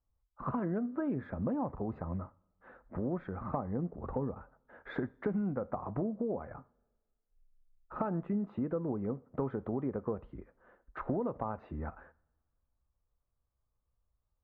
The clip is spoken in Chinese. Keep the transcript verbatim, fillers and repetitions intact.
汉人为什么要投降呢？不是汉人骨头软，是真的打不过呀。汉军旗的露营都是独立的个体，除了八旗呀、啊